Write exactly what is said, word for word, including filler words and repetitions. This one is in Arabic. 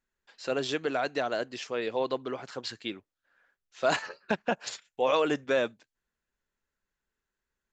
بس انا الجيم اللي عندي على قد شويه، هو ضم الواحد خمسة كيلو. ف وعقلة باب.